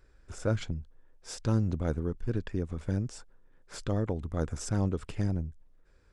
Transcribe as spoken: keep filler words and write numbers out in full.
The session, stunned by the rapidity of events, startled by the sound of cannon,